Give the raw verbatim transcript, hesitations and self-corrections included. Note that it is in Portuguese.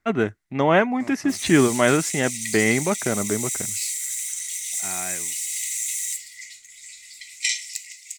Nada. Não é muito esse estilo, mas assim, é bem bacana, bem bacana. Ah, eu